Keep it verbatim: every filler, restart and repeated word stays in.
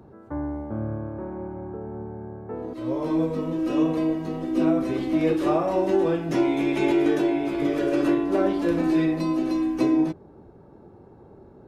Doch, doch, darf ich dir trauen, dir, dir mit leichtem Sinn.